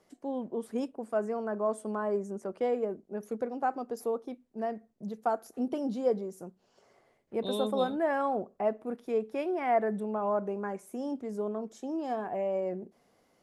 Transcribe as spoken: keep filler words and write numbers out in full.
tipo, os ricos faziam um negócio mais não sei o quê. Eu fui perguntar para uma pessoa que, né, de fato entendia disso. E a pessoa falou, Uhum. não, é porque quem era de uma ordem mais simples ou não tinha é,